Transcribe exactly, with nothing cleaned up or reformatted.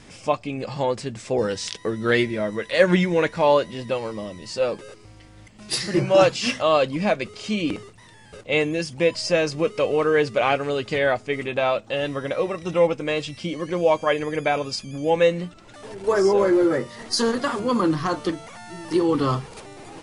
fucking haunted forest or graveyard, whatever you want to call it, just don't remind me. So, pretty much, uh, you have a key, and this bitch says what the order is, but I don't really care. I figured it out, and we're gonna open up the door with the mansion key. We're gonna walk right in, and we're gonna battle this woman. Wait, wait, so, wait, wait, wait. So that woman had the the order.